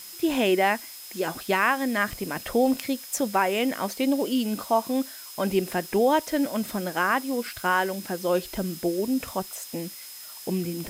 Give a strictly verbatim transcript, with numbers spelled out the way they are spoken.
Die Hader, die auch Jahre nach dem Atomkrieg zuweilen aus den Ruinen krochen und dem verdorrten und von Radiostrahlung verseuchten Boden trotzten, um den